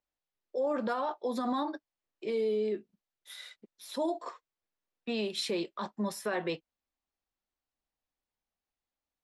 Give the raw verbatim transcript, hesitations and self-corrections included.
Orada o zaman e, soğuk bir şey atmosfer